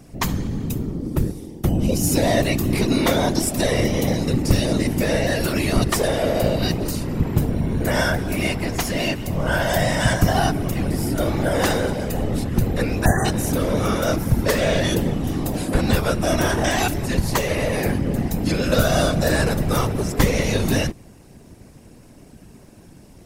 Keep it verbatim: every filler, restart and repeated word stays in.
He said he couldn't understand until he felt your touch. Now he can see why I love you so much, and that's all unfair. I never thought I'd have to share your love that I thought was given.